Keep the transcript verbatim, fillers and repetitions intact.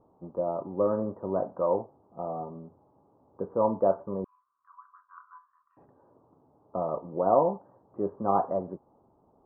and uh, learning to let go. Um, the film definitely uh, well, just not executed.